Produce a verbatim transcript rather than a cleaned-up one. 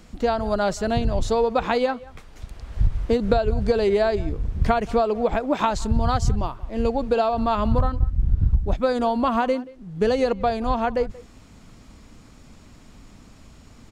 intii aan wanaasanayn oo soo baxaya in baa lagu galayaa kaarkii baa lagu waxaas munaasib ma in lagu bilaabo maaha muran waxba inoo ma harin bila yar baa inoo hadhay